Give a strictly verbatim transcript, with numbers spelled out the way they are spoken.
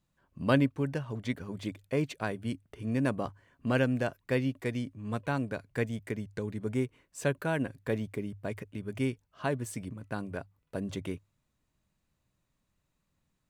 ꯃꯅꯤꯄꯨꯔꯗ ꯍꯧꯖꯤꯛ ꯍꯧꯖꯤꯛ ꯑꯩꯆ ꯑꯥꯏ ꯚꯤ ꯊꯤꯡꯅꯅꯕ ꯃꯔꯝꯗ ꯀꯔꯤ ꯀꯔꯤ ꯃꯇꯥꯡꯗ ꯀꯔꯤ ꯀꯔꯤ ꯇꯧꯔꯤꯕꯒꯦ ꯁꯔꯀꯥꯔꯅ ꯀꯔꯤ ꯀꯔꯤ ꯄꯥꯏꯈꯠꯂꯤꯕꯒꯦ ꯍꯥꯏꯕꯁꯤꯒꯤ ꯃꯇꯥꯡꯗ ꯄꯟꯖꯒꯦ꯫